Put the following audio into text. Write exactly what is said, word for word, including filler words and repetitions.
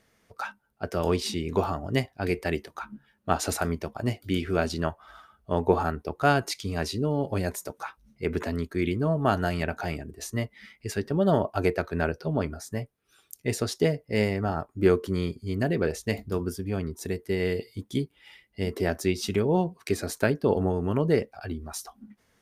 とか、あとは美味しいご飯をね、あげたりとか、まあ、ささみとかね、ビーフ味のご飯とか、チキン味のおやつとか、え豚肉入りの、まあ、なんやらかんやらですね、えそういったものをあげたくなると思いますね。えそして、えー、まあ、病気になればですね、動物病院に連れて行き、え手厚い治療を受けさせたいと思うものでありますと。